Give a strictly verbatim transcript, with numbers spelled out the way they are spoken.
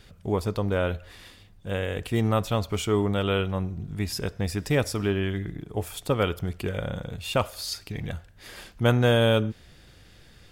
Oavsett om det är eh, kvinna, transperson eller någon viss etnicitet, så blir det ju ofta väldigt mycket tjafs kring det. Men eh,